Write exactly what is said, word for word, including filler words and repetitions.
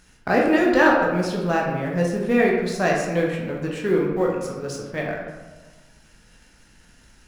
I have no doubt that Mister Vladimir has a very precise notion of the true importance of this affair.